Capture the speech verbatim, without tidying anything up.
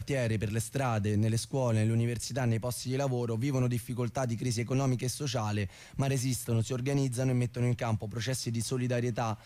per le strade, nelle scuole, nelle università, nei posti di lavoro vivono difficoltà di crisi economica e sociale, ma resistono, si organizzano e mettono in campo processi di solidarietà